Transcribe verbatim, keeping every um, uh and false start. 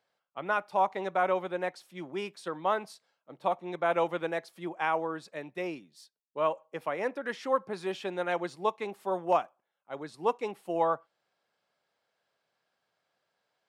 I'm not talking about over the next few weeks or months. I'm talking about over the next few hours and days. Well, if I entered a short position, then I was looking for what? I was looking for